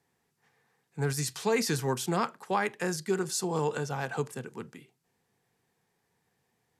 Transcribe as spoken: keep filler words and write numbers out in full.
And there's these places where it's not quite as good of soil as I had hoped that it would be.